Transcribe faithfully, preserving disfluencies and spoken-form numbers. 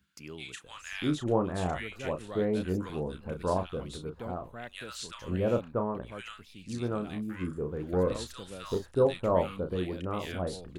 deal with this. Each one asked what strange influence had brought them to this house, and yet astonished, even uneasy though they were, they still felt that they would not like to